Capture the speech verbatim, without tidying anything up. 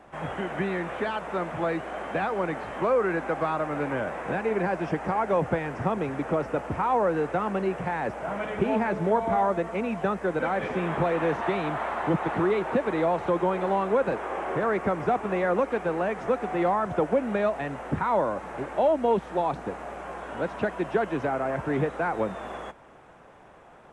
being shot someplace. That one exploded at the bottom of the net. That even has the Chicago fans humming because the power that Dominique has. He has more power than any dunker that I've seen play this game, with the creativity also going along with it. Here he comes up in the air. Look at the legs, look at the arms, the windmill, and power. He almost lost it. Let's check the judges out after he hit that one.